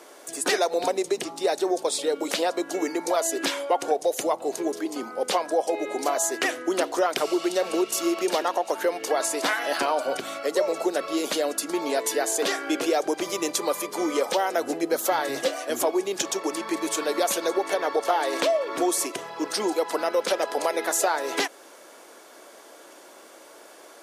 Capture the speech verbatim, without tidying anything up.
Still, I'm money baby, dear Joe was here. We can't be going in Mwase. Wako Bofu Wako who be him or Pambo Hobu Kumase. When your crank, I will be your moti, be Manako Trempoise, and how, and Yamukuna dear here on Timini at Yase. Maybe I will begin into my figure, Juana will be the fire. And for winning to two Nipi to Navias and a weapon I will buy. Mosi, who drew upon another pen upon Monica Sai.